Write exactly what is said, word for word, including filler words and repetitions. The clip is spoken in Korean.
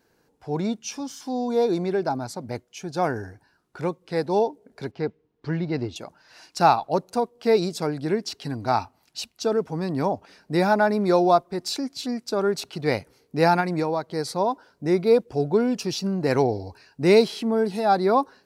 보리추수의 의미를 담아서 맥추절, 그렇게도 그렇게 불리게 되죠. 자, 어떻게 이 절기를 지키는가? 십 절을 보면요, 내 하나님 여호와 앞에 칠칠절을 지키되 내 하나님 여호와께서 내게 복을 주신 대로 내 힘을 헤아려